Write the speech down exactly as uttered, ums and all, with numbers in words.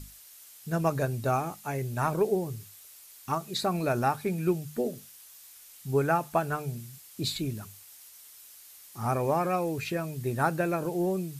na maganda ay naroon ang isang lalaking lumpong mula pa ng isilang. Araw-araw siyang dinadala roon